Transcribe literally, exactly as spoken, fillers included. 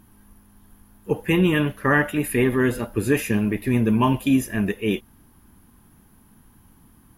Opinion currently favors a position between the monkeys and the apes.